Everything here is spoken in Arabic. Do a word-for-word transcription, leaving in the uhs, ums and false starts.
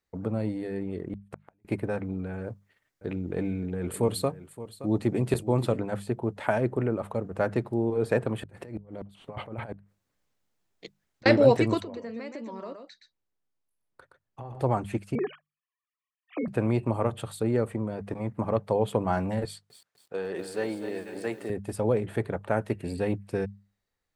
ربنا ي- ي- يفتح عليكي كده ال- ال- ال- الفرصة، وتبقي انت سبونسر لنفسك وتحققي كل الافكار بتاعتك، وساعتها مش هتحتاجي ولا مصباح ولا حاجة. طيب ويبقى هو انت في كتب المصباح. لتنمية المهارات؟ اه طبعا في كتير. تنمية مهارات شخصية، وفي م- تنمية مهارات تواصل مع الناس. آه، ازاي ازاي ت- تسوقي الفكرة بتاعتك، ازاي ت-